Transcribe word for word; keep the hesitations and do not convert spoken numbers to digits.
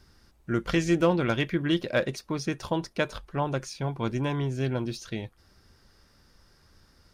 Le président de la République a exposé trente-quatre plans d'action pour dynamiser l'industrie.